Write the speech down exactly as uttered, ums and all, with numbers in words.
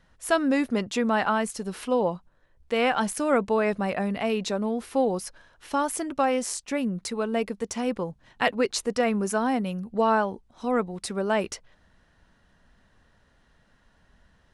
Some movement drew my eyes to the floor. There I saw a boy of my own age on all fours, fastened by a string to a leg of the table, at which the dame was ironing, while, horrible to relate,